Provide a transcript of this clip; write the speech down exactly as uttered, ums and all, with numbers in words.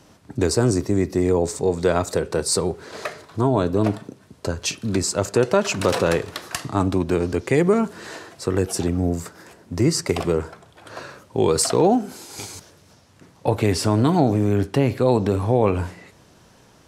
the sensitivity of, of the aftertouch. So now I don't touch this aftertouch, but I undo the, the cable. So let's remove this cable also. Okay, so now we will take out the whole